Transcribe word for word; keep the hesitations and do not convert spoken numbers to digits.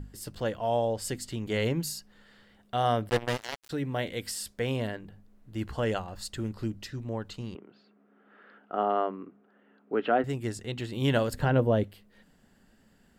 to play all sixteen games, uh, then they actually might expand the playoffs to include two more teams, um, which I think is interesting. You know, it's kind of like